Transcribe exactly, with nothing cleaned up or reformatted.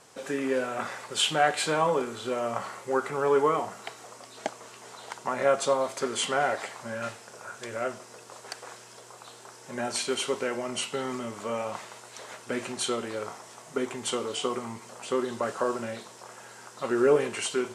The, uh, the SMAC cell is uh, working really well. My hat's off to the SMAC, man. I mean, I've, and that's just with that one spoon of uh, baking soda, baking soda, sodium, sodium bicarbonate. I'll be really interested